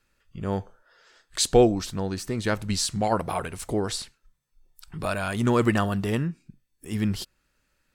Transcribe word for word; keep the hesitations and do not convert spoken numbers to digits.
you know, exposed and all these things. You have to be smart about it, of course. But, uh, you know, every now and then, even